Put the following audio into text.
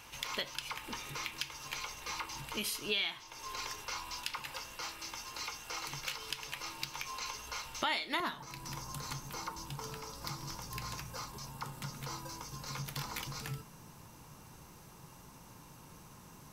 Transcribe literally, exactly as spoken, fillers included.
But it's, yeah. Buy it now.